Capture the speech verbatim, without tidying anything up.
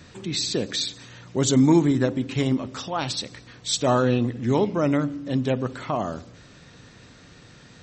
fifty-six was a movie that became a classic, starring Joel Brenner and Deborah Carr.